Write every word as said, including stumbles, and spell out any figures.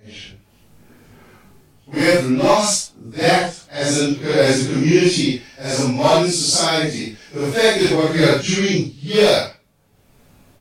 We have lost that as a, as a community, as a modern society. The fact that what we are doing here